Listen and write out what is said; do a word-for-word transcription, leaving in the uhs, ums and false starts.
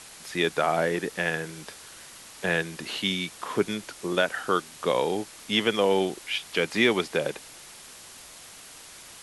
Zia died, and and he couldn't let her go, even though Jadzia was dead.